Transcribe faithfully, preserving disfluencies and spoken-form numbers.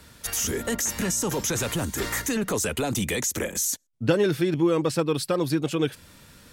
trzy. Ekspresowo przez Atlantyk. Tylko z Atlantic Express. Daniel Fried, były ambasador Stanów Zjednoczonych